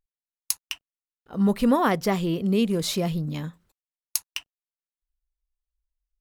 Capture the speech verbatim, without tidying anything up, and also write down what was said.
Mũkimo wa njahĩ nĩ irio cia hinya.